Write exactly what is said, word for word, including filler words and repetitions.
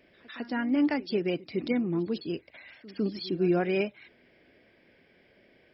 하장 nenga chewe tuden mangbushi sungzi shigu yore